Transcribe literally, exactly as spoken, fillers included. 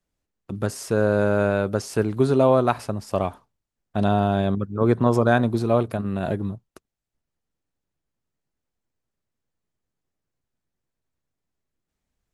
بس آه، بس الجزء الاول احسن الصراحه. انا يعني من وجهه نظري يعني الجزء الاول كان اجمل.